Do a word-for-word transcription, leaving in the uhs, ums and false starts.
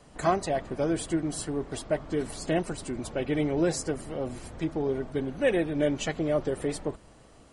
contact with other students who were prospective Stanford students by getting a list of, of people that have been admitted and then checking out their Facebook